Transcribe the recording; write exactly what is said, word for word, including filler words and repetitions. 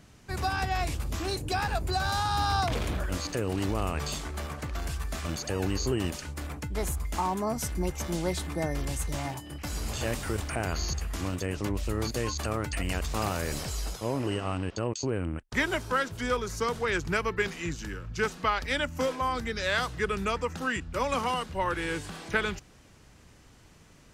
Everybody, he's gotta blow! Until we watch. Until we sleep. This almost makes me wish Billy was here. Checkered Past, Monday through Thursday starting at five. Only on Adult Swim. Getting a fresh deal at Subway has never been easier. Just buy any footlong in the app, get another free. The only hard part is telling